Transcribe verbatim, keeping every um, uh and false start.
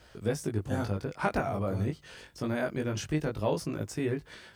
Weste gepumpt ja. hatte. Hat er aber ja. nicht, sondern er hat mir dann später draußen erzählt,